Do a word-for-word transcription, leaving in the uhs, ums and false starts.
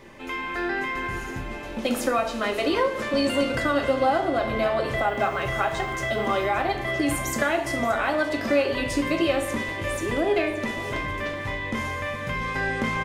Thanks for watching my video. Please leave a comment below to let me know what you thought about my project. And while you're at it, please subscribe to more I Love to Create YouTube videos. See you later.